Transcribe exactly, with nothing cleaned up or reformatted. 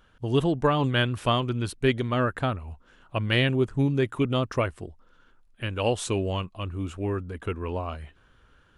The little brown men found in this big Americano a man with whom they could not trifle, and also one on whose word they could rely.